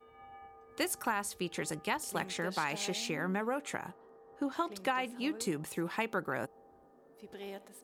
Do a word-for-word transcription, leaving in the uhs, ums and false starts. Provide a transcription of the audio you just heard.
This class features a guest lecture by Shishir Mehrotra, who helped guide YouTube through hypergrowth.